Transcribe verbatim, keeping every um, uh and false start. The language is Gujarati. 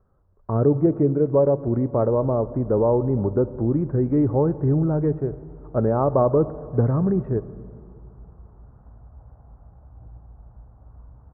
આરોગ્ય કેન્દ્ર દ્વારા પૂરી પાડવામાં આવતી દવાઓની મુદત પૂરી થઈ ગઈ હોય તેવું લાગે છે અને આ બાબત ડરામણી છે.